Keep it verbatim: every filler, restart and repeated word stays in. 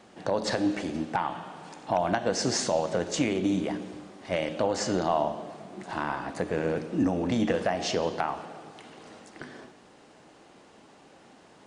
都称频道，哦，那个是手的戒力呀、啊，哎，都是哦啊这个努力的在修道。